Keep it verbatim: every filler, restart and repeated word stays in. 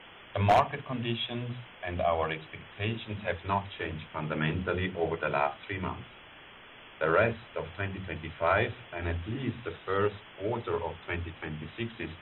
The market conditions and our expectations have not changed fundamentally over the last three months. The rest of twenty twenty-five and at least the first quarter of twenty twenty-six is